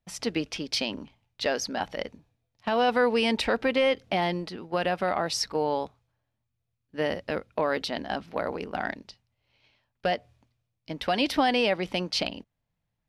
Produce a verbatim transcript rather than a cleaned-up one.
has to be teaching Joe's method. However we interpret it and whatever our school, the origin of where we learned. But in twenty twenty, everything changed.